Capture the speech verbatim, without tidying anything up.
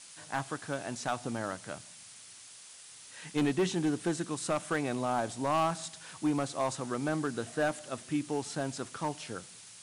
Africa, and South America. In addition to the physical suffering and lives lost, we must also remember the theft of people's sense of culture.